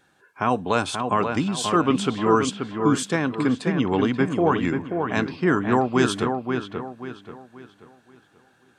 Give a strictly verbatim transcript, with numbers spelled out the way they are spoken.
How blessed How are blessed these are servants these of yours servants of yours who stand who continually, stand continually before you, before you and hear and your wisdom. Your wisdom.